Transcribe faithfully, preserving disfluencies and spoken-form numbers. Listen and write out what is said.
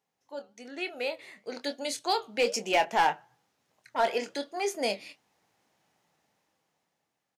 को दिल्ली में इल्तुतमिश को बेच दिया था और इल्तुतमिश ने